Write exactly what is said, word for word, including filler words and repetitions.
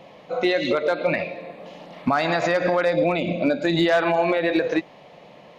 प्रत्येक घटक ने माइनस एक वडे गुणी अने त्रीजी हार में उमेरी एटले